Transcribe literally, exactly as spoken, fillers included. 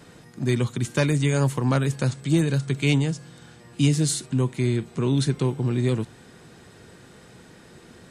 de los cristales llegan a formar estas piedras pequeñas y eso es lo que produce todo, como les digo, los